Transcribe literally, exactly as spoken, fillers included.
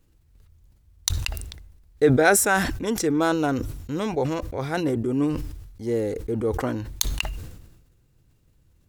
Ebaasa ne nkyɛmu anan no bɔ ho ɔha na eduonu yɛ eduokron.